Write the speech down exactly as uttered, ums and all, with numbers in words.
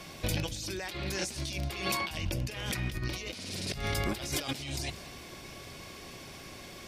No slackness keeping I down, yeah. Rasta music.